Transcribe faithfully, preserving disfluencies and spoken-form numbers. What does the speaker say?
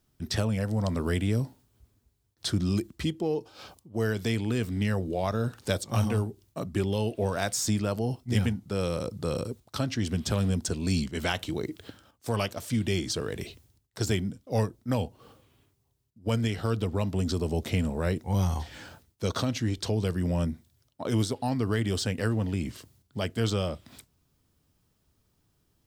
and telling everyone on the radio to li- people where they live near water that's uh-huh. under, uh, below, or at sea level. They've yeah. been the the country's been telling them to leave, evacuate for like a few days already, because they or no, when they heard the rumblings of the volcano, right? Wow, the country told everyone. It was on the radio saying everyone leave. Like there's a